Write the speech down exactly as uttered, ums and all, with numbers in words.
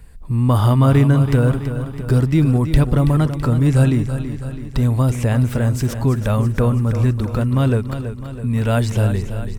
महामारीनंतर गर्दी मोठ्या प्रमाणात कमी झाली तेव्हा सॅन फ्रान्सिस्को डाउनटाउन मधले दुकान मालक निराश झाले.